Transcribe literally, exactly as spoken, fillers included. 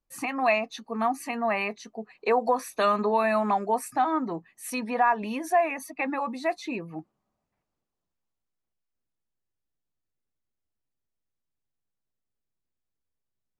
sendo ético, não sendo ético, eu gostando ou eu não gostando, se viraliza, esse que é meu objetivo.